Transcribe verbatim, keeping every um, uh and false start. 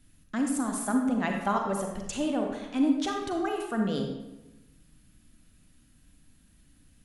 I saw something I thought was a potato, and it jumped away from me.